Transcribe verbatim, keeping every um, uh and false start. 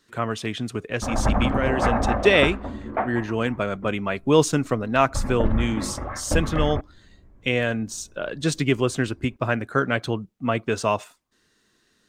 conversations with S E C beat writers, and today we are joined by my buddy Mike Wilson from the Knoxville News Sentinel. And uh, just to give listeners a peek behind the curtain, I told Mike this off